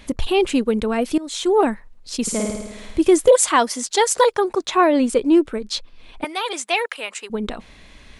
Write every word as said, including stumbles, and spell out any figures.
The pantry window, I feel sure, she said, because this house is just like Uncle Charlie's at Newbridge, and that is their pantry window.